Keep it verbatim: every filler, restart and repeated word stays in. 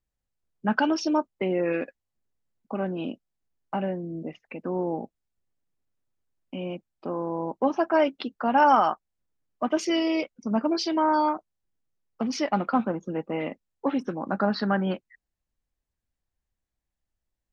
中之島っていうところにあるんですけど、えーっと、大阪駅から、私、そう中之島、私、あの、関西に住んでて、オフィスも中之島に、